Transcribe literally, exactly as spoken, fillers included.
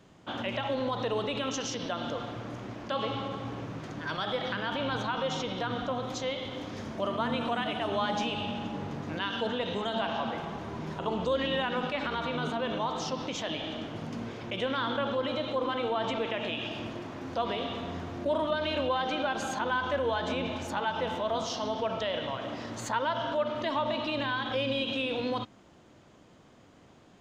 এটা উম্মতের অধিকাংশের সিদ্ধান্ত। তবে আমাদের হানাফি মাযহাবের সিদ্ধান্ত হচ্ছে কোরবানি করা এটা ওয়াজিব, না করলে গুনাহগার হবে, এবং দলিলের আলোকে হানাফি মাযহাবের মত শক্তিশালী। এজন্য আমরা বলি যে কোরবানি ওয়াজিব, এটা ঠিক। তবে কোরবানির ওয়াজিব আর সালাতের ওয়াজিব, সালাতের ফরজ সমপর্যায়ের নয়। সালাত পড়তে হবে কি না এই নিয়ে কি উম্মত